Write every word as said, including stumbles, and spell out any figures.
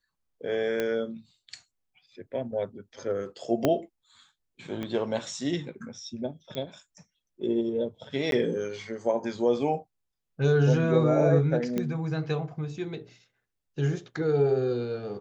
Euh, je sais pas moi, d'être euh, trop beau. Je vais lui dire merci, merci là, frère. Et après, euh, je vais voir des oiseaux. Euh, Je vais je me dire, euh, ouais, t'as m'excuse de une- vous interrompre, monsieur, mais c'est juste que